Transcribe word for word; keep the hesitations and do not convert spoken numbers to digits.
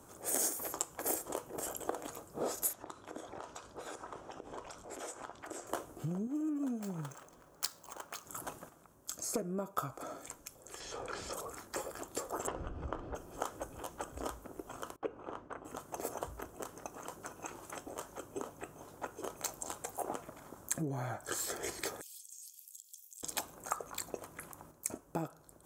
อืมเส้นมากครับว้าปาก